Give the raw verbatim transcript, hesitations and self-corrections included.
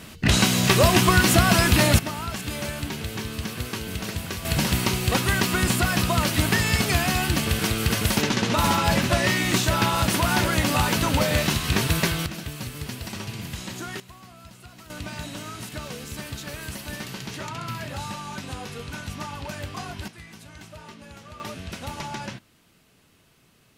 Loafers holler dance my skin. My grip is tight but giving in. My patience wearing like the wind. Straight for a stubborn man whose skull is inches thick. Tried hard not to lose my way, but the teachers found their own.